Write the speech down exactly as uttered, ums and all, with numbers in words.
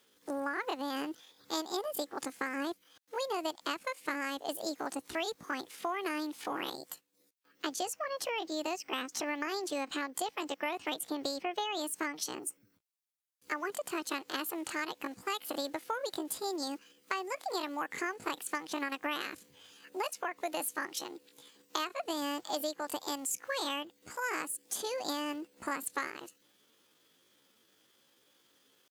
log of n, and n is equal to five, we know that f of five is equal to three point four nine four eight. I just wanted to review those graphs to remind you of how different the growth rates can be for various functions. I want to touch on asymptotic complexity before we continue by looking at a more complex function on a graph. Let's work with this function. F of n is equal to n squared plus two n plus five.